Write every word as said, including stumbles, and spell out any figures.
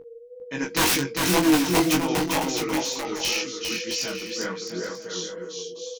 In addition, the regional consular college represent the various areas.